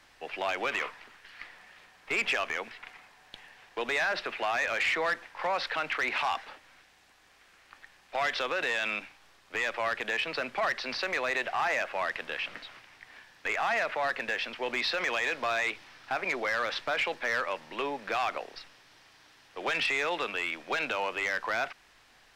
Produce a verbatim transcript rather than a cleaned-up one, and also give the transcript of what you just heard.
will fly with you. Each of you will be asked to fly a short cross-country hop. Parts of it in V F R conditions and parts in simulated I F R conditions. The I F R conditions will be simulated by having you wear a special pair of blue goggles. The windshield and the window of the aircraft